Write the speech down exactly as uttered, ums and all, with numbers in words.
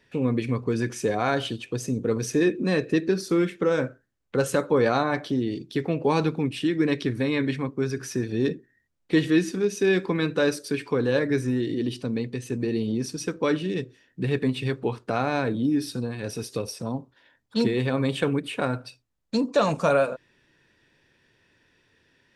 uma mesma coisa que você acha, tipo assim, para você, né, ter pessoas para para se apoiar, que, que concordam contigo, né, que veem a mesma coisa que você vê. Porque às vezes se você comentar isso com seus colegas e eles também perceberem isso, você pode, de repente, reportar isso, né, essa situação, En- porque realmente é muito chato. Então, cara,